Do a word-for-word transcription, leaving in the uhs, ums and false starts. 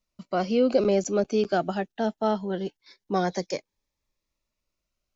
ފަހިޔުގެ މޭޒުމަތީގައި ބަހައްޓާފައި ހުރި މާތަކެއް